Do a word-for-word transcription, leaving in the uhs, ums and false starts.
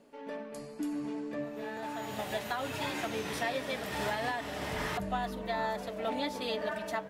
lima belas tahun sih sampai ibu saya saya berjualan. Apa sudah sebelumnya sih lebih capek.